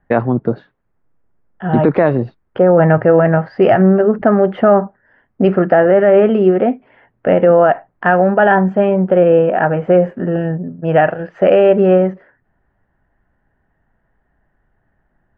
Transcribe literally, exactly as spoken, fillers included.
queda juntos. ¿Y Ay, tú qué haces? qué bueno, qué bueno. Sí, a mí me gusta mucho disfrutar del aire libre, pero ha- hago un balance entre a veces l- mirar series